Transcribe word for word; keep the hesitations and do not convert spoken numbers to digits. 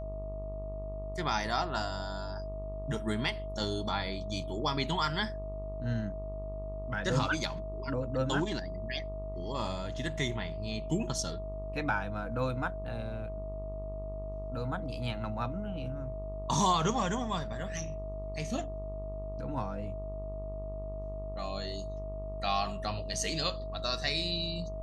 Cái bài đó là được remake từ bài gì của Qua Mi Tuấn Anh á. Ừ. Bài kết hợp với giọng của đôi, đôi Túi lại giọng rap của uh, Chidoki mày nghe cuốn thật sự. Cái bài mà đôi mắt uh, đôi mắt nhẹ nhàng nồng ấm đó vậy không? Ờ đúng rồi đúng rồi, bài đó hay hay phết. Đúng rồi. Rồi còn còn một nghệ sĩ nữa mà tao thấy